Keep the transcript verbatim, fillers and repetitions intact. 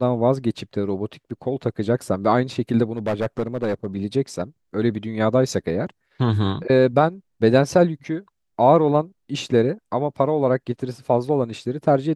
koltuktan vazgeçip de robotik bir kol takacaksam ve aynı şekilde bunu bacaklarıma da yapabileceksem öyle bir dünyadaysak eğer Hı hı. e, ben bedensel yükü ağır olan işleri ama para olarak getirisi fazla olan işleri tercih